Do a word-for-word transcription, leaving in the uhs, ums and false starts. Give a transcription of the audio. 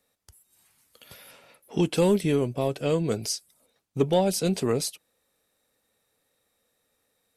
Who told you about omens? The boy's interest?